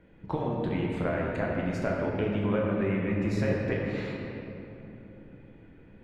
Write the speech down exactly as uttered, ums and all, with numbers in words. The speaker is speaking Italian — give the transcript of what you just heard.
Incontri fra i capi di Stato e di governo dei ventisette